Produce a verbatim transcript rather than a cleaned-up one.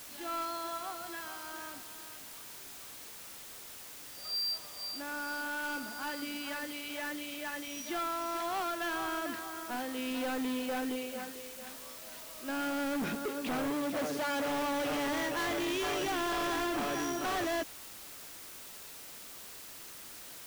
جانم نام علی علی علی علی جانم علی علی علی نام کرود سرای علی